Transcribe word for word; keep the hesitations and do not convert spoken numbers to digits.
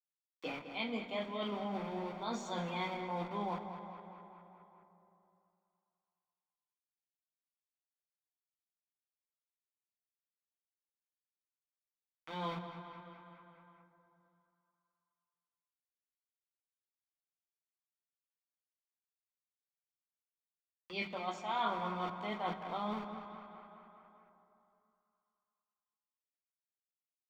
يعني اعمل جدول وننظم يعني الموضوع. آه. هي بتبقى صعبة لمّا بتتعب آه.